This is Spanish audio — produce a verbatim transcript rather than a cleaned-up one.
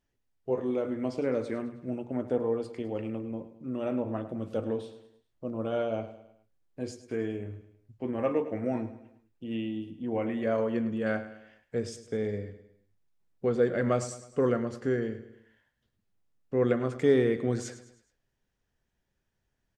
Por la misma aceleración, uno comete errores que igual y no, no, no era normal cometerlos, o no era, este, pues no era lo común. Y igual y ya hoy en día, este, pues hay, hay más problemas que, problemas que, ¿cómo se dice?